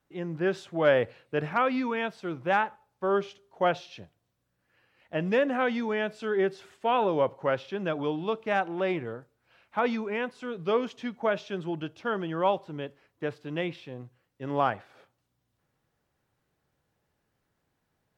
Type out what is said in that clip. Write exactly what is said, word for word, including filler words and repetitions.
in this way, that how you answer that first question, and then how you answer its follow-up question that we'll look at later, how you answer those two questions will determine your ultimate destination in life.